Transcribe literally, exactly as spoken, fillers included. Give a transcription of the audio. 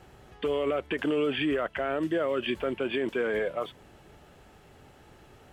La tecnologia cambia, oggi tanta gente